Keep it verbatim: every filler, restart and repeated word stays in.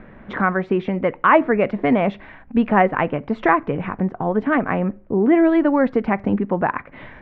conversation that I forget to finish because I get distracted. It happens all the time. I am literally the worst at texting people back.